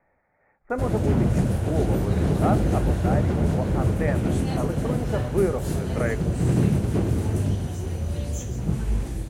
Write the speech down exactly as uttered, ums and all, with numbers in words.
Це може бути чудовий результат або навіть його антенна. Електроніка виробленої траєкторії.